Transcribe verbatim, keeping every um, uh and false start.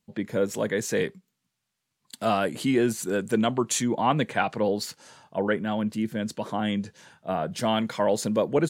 because, like I say, uh, he is uh, the number two on the Capitals uh, right now in defense behind uh, John Carlson. But what is